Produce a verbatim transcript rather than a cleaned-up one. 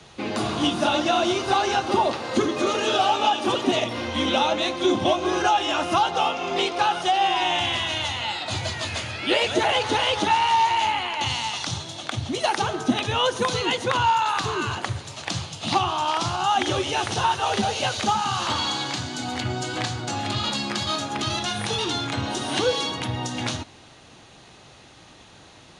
이자야 이자야 또 툴툴을 아마 좋대 유라메크 호무라야 사돈 미카세 이케이케이케 미나상 대표시 오네가이시마스 하 요이야사 너 요이야사